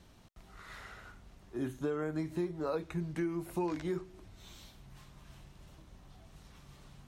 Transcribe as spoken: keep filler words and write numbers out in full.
Is there anything I can do for you?